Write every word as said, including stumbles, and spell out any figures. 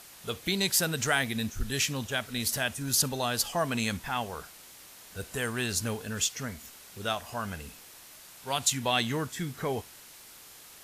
The phoenix and the dragon in traditional Japanese tattoos symbolize harmony and power, that there is no inner strength without harmony. Brought to you by your two co